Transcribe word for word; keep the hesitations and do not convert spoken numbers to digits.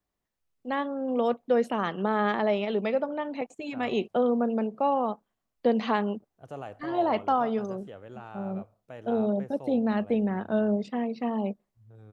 นั่งรถโดยสารมาอะไรเงี้ยหรือไม่ก็ต้องนั่งแท็กซี่ครับมาอีกเออมันมันก็เดินทางอาจจะหลายต่อได้หลายต่ออยู่แล้วก็อาจจะเสียเวลาเออแบบไปเออรับไปก็จริงส่งนะอะไรอย่างงี้จริงนะเออใช่ใช่